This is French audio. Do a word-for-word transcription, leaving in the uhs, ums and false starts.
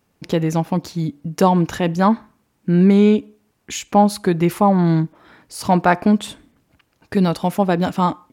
qu'il y a des enfants qui dorment très bien, mais je pense que des fois, on se rend pas compte que notre enfant va bien. Enfin,